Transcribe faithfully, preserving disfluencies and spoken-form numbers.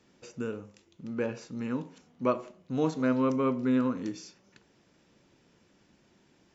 the best meal but most memorable meal is